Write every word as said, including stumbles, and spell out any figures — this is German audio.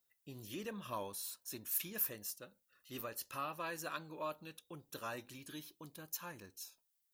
In jedem Haus sind vier Fenster, jeweils paarweise angeordnet und dreigliedrig unterteilt.